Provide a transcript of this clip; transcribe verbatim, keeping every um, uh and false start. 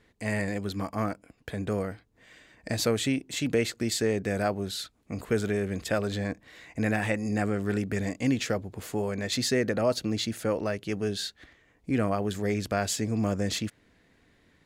and it was my aunt, Pandora. And so she, she basically said that I was inquisitive, intelligent, and that I had never really been in any trouble before. And that she said that ultimately she felt like it was, you know, I was raised by a single mother, and she